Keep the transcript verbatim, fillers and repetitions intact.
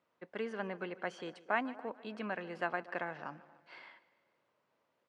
призваны были посеять панику и деморализовать горожан.